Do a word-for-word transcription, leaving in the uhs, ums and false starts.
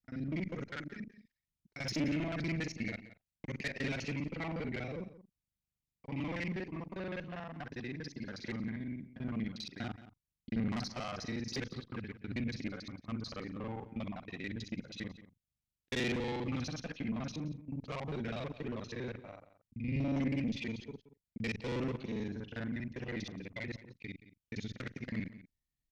es muy importante, así uno va a investigar, porque el hacer un trabajo de grado, uno, uno puede ver la materia de investigación en, en la universidad, y uno hasta hace ciertos proyectos de investigación cuando está viendo la materia de investigación, pero no es hasta que uno hace un, un trabajo de grado que lo hace de verdad muy minucioso de todo lo que es realmente revisión de pares, porque eso es prácticamente